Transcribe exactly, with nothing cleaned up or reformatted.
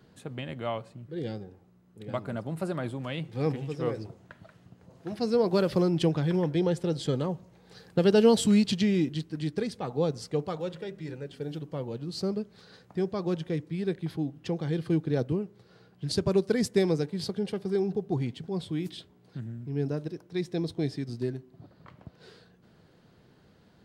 Isso é bem legal, assim. Obrigado. Obrigado Bacana. Mesmo. Vamos fazer mais uma aí? Vamos, vamos fazer mais uma. Vamos fazer uma agora, falando de Tião Carreiro, uma bem mais tradicional. Na verdade, é uma suíte de, de, de três pagodes, que é o pagode caipira, né? Diferente do pagode do samba. Tem o pagode caipira, que foi, o Tião Carreiro foi o criador. A gente separou três temas aqui, só que a gente vai fazer um popurrí, tipo uma suíte, uhum. emendar três temas conhecidos dele.